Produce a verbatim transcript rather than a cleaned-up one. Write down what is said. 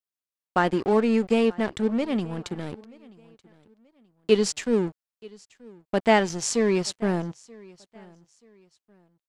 By the order you gave not to admit anyone tonight. It is true, but that is a serious friend.